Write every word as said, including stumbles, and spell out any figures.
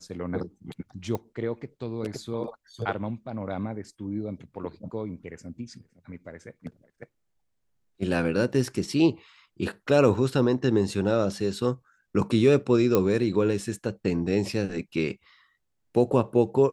Barcelona. Yo creo que todo eso arma un panorama de estudio antropológico interesantísimo, a mi parecer. A mi parecer. Y la verdad es que sí. Y claro, justamente mencionabas eso. Lo que yo he podido ver igual es esta tendencia de que poco a poco